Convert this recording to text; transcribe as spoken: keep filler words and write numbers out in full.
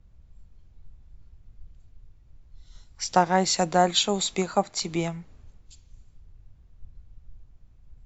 старайся дальше успехов тебе